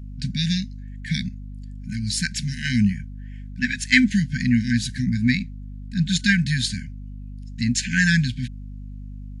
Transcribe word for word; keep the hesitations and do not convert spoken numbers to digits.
to bother, come, and I will set my eye on you. But if it's improper in your eyes to come with me, then just don't do so. The entire land is before